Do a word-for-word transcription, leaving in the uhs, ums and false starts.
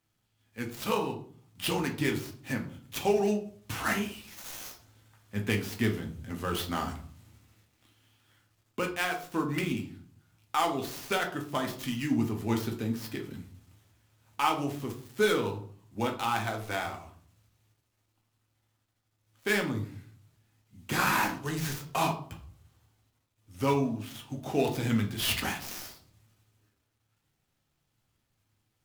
until Jonah gives him total praise and thanksgiving in verse nine. But as for me, I will sacrifice to you with a voice of thanksgiving. I will fulfill what I have vowed. Family, God raises up those who call to him in distress.